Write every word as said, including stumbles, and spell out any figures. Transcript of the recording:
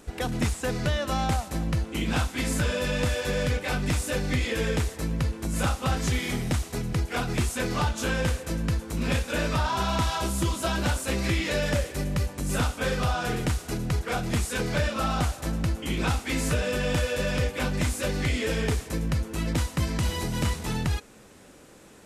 Kad ti se peva i napi se, kad ti se pije, zaplači kad ti se plače, ne treba suza da se krije. Zapevaj kad ti se peva i napi se kad ti se pije.